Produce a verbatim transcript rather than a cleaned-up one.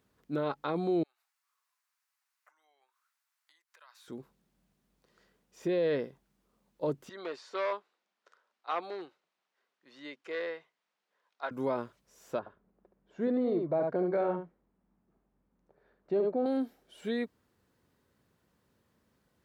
Na amu itrasu se otimeso amu vieke adua sa. Swini bakanga cengkung swi